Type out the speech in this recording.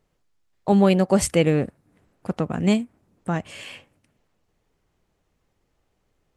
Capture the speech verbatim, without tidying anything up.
思い残してることがね。いっぱい。